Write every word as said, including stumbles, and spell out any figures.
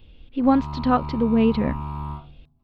He wants to talk to the waiter.